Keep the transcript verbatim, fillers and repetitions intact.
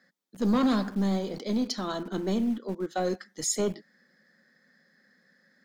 The monarch may at any time amend or revoke the said